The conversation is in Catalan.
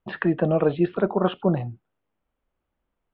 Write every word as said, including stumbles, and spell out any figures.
inscrit en el registre corresponent.